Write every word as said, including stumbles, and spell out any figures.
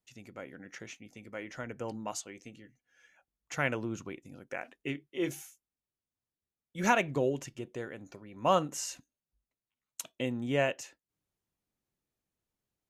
you think about your nutrition, you think about you're trying to build muscle, you think you're trying to lose weight, things like that. If, if you had a goal to get there in three months, and yet